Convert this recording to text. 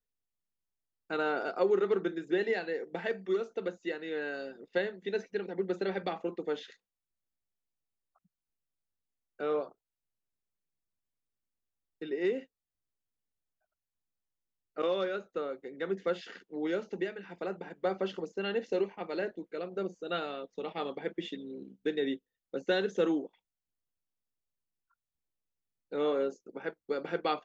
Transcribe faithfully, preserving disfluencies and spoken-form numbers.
انا اول رابر بالنسبه لي يعني بحبه يا اسطى، بس يعني آه، فاهم، في ناس كتير ما بتحبوش، بس انا بحب عفروتو فشخ. اه. الايه؟ اه يا اسطى كان جامد فشخ، ويا اسطى بيعمل حفلات بحبها فشخ، بس انا نفسي اروح حفلات والكلام ده، بس انا بصراحه ما بحبش الدنيا دي، بس انا نفسي اروح. اه يا اسطى بحب بحب